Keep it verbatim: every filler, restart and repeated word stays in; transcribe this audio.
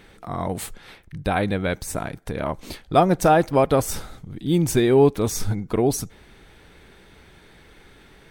auf deine Webseite. Ja. Lange Zeit war das in S E O das große